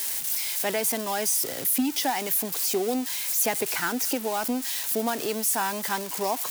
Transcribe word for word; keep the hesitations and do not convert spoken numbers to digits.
Weil da ist ein neues Feature, eine Funktion sehr bekannt geworden, wo man eben sagen kann, Grok